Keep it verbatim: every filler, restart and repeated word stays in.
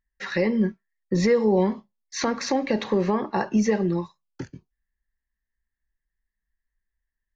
Fresnes, zéro un, cinq cent quatre-vingts à Izernore